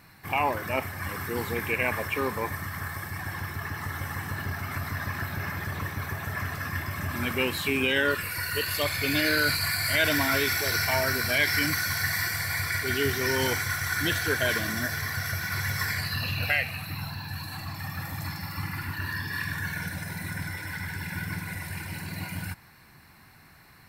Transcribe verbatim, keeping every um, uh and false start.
power enough. It feels like you have a turbo. And it goes through there, gets sucked in there, atomized by the power of the vacuum. Because there's a little Mister head in there. Mister Head.